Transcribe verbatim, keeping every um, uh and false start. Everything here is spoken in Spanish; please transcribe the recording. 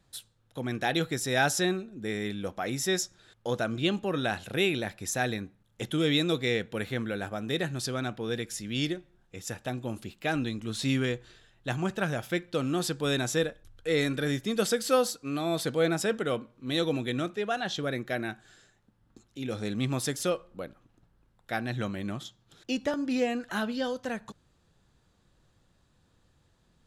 comentarios que se hacen de los países o también por las reglas que salen. Estuve viendo que, por ejemplo, las banderas no se van a poder exhibir, se están confiscando inclusive. Las muestras de afecto no se pueden hacer. Entre distintos sexos no se pueden hacer, pero medio como que no te van a llevar en cana. Y los del mismo sexo, bueno, cana es lo menos. Y también había otra cosa.